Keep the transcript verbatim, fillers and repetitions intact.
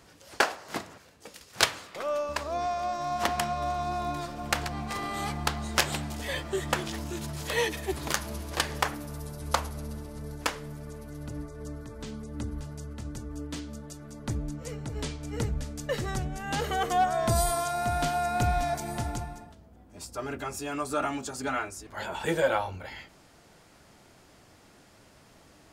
Esta mercancía nos dará muchas ganancias. Pues así será, hombre.